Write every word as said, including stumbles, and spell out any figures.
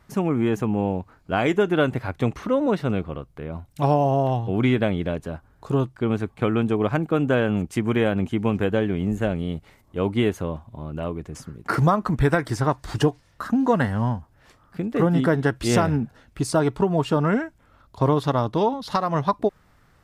방송을 위해서 뭐 라이더들한테 각종 프로모션을 걸었대요. 어. 우리랑 일하자. 그렇... 그러면서 결론적으로 한 건당 지불해야 하는 기본 배달료 인상이 여기에서 어, 나오게 됐습니다. 그만큼 배달 기사가 부족한 거네요. 근데 그러니까 이, 이제 비싼 예. 비싸게 프로모션을 걸어서라도 사람을 확보.